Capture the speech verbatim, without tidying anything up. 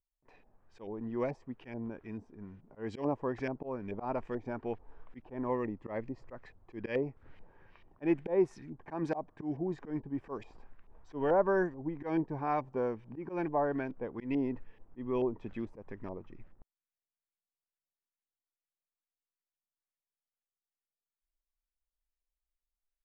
So in the U S we can, in, in Arizona for example, in Nevada for example, we can already drive these trucks today. And it basically comes up to who's going to be first. So wherever we're going to have the legal environment that we need, we will introduce that technology.